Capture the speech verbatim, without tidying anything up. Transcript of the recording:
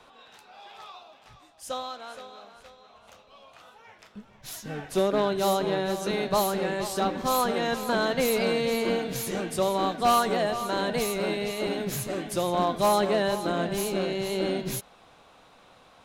تو رویای زیبای شبهای منی، تو آقای منی، تو آقای منی.